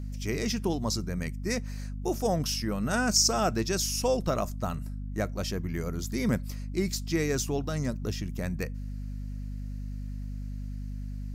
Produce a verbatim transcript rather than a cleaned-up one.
C'ye eşit olması demekti. Bu fonksiyona sadece sol taraftan yaklaşabiliyoruz değil mi? X, C'ye soldan yaklaşırken de